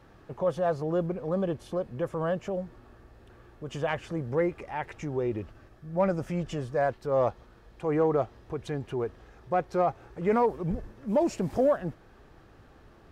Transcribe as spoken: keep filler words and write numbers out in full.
Of course, it has a limited slip differential, which is actually brake actuated. One of the features that uh, Toyota puts into it. But, uh, you know, most important,